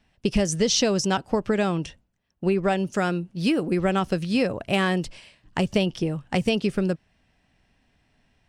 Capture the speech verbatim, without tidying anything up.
because this show is not corporate owned. We run from you. We run off of you. And I thank you. I thank you from the